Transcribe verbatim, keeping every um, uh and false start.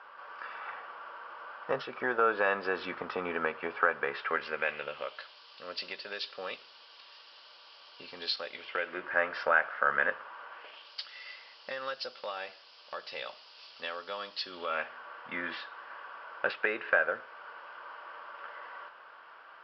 And secure those ends as you continue to make your thread base towards the bend of the hook. And once you get to this point, you can just let your thread loop hang slack for a minute. And let's apply our tail. Now we're going to uh, use a spade feather